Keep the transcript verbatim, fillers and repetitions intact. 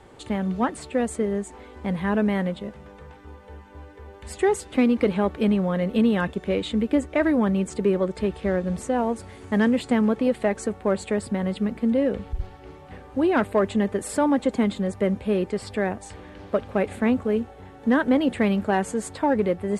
understand what stress is and how to manage it. Stress training could help anyone in any occupation because everyone needs to be able to take care of themselves and understand what the effects of poor stress management can do. We are fortunate that so much attention has been paid to stress, but quite frankly, not many training classes targeted this